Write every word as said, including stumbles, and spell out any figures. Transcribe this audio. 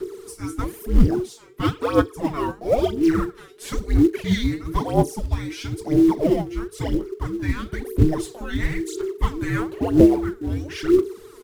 This is the force that acts on our object to impede the oscillations of the object. So, but then the force creates, but then harmonic motion.